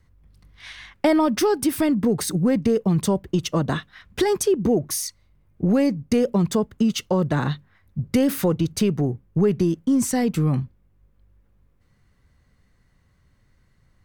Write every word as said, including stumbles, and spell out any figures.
Eno draw different books wey dey on top each other. Plenty books wey dey on top each other dey for the table wey dey inside room.